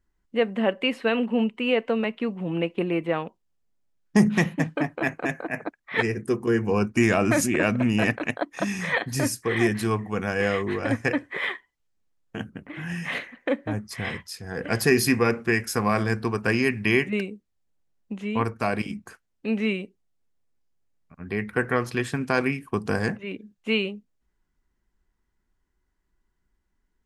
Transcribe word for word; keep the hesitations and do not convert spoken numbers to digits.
जब धरती स्वयं घूमती है तो मैं क्यों घूमने के लिए जाऊं। ये तो कोई बहुत ही आलसी आदमी है जिस पर ये जोक बनाया हुआ है। अच्छा अच्छा अच्छा, इसी बात पे एक सवाल है, तो बताइए, जी डेट जी और तारीख। जी डेट का ट्रांसलेशन तारीख होता है। जी जी